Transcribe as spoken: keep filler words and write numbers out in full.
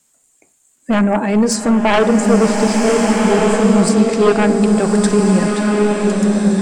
Wer nur eines von beidem für richtig hält, wurde von Musiklehrern indoktriniert.